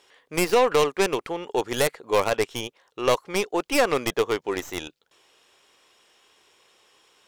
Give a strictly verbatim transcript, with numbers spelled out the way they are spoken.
নিজৰ দলটোৱে নতুন অভিলেখ গঢ়া দেখি লক্ষ্মী অতি আনন্দিত হৈ পৰিছিল।